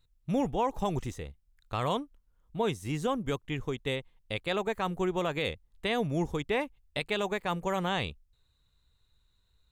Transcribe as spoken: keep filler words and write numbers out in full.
মোৰ বৰ খং উঠিছে কাৰণ মই যিজন ব্যক্তিৰ সৈতে একেলগে কাম কৰিব লাগে তেওঁ মোৰ সৈতে একেলগে কাম কৰা নাই।